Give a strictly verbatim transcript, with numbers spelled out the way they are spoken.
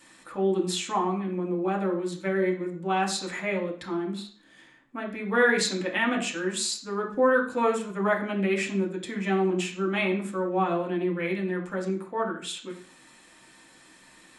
cold and strong, and when the weather was varied with blasts of hail at times, might be wearisome to amateurs, the reporter closed with a recommendation that the two gentlemen should remain for a while at any rate in their present quarters.